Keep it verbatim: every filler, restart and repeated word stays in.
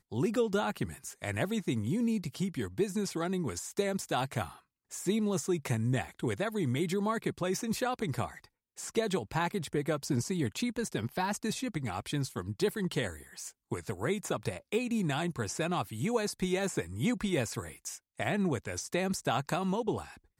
legal documents, and everything you need to keep your business running with Stamps dot com. Seamlessly connect with every major marketplace and shopping cart. Schedule package pickups and see your cheapest and fastest shipping options from different carriers, with rates up to eighty-nine percent off U S P S and U P S rates. And with the Stamps dot com mobile app,